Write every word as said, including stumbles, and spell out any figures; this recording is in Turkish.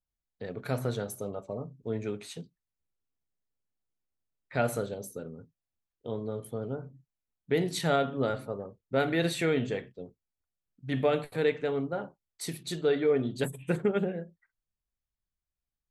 E, bu kas ajanslarına falan oyunculuk için. Kas ajanslarına. Ondan sonra beni çağırdılar falan. Ben bir ara şey oynayacaktım. Bir banka reklamında çiftçi dayı oynayacaktım.